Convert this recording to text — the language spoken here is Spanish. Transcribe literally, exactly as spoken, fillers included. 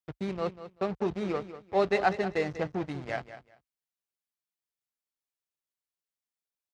vecinos son judíos o de ascendencia judía.